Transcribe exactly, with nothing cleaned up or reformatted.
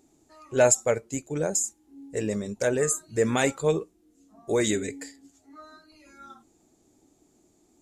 Las partículas elementales de Michael Houellebecq.